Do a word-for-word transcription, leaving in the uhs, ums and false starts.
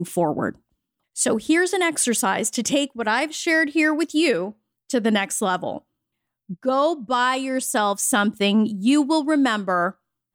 forward. So here's an exercise to take what I've shared here with you to the next level. Go buy yourself something you will remember